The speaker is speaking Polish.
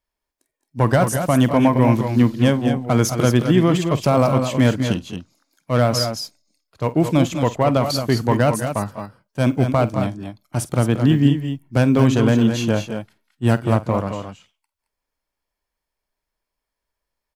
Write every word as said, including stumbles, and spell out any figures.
Bogactwa nie pomogą w dniu gniewu, ale sprawiedliwość ocala od śmierci. Oraz kto ufność pokłada w swych bogactwach, ten upadnie, a sprawiedliwi będą zielenić się jak latorośl.